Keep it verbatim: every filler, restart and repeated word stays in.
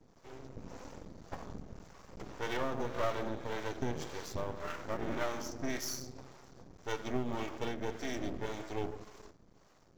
Perioada care ne pregătește sau care ne-a înscris pe drumul pregătirii pentru